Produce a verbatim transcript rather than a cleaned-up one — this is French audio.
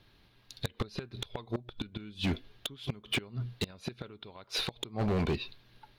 Elle possède trois groupes de deux yeux, tous nocturnes, et un céphalothorax fortement bombé.